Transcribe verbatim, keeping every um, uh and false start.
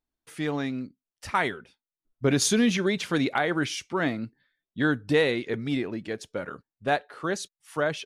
feeling tired. But as soon as you reach for the Irish Spring, your day immediately gets better. That crisp, fresh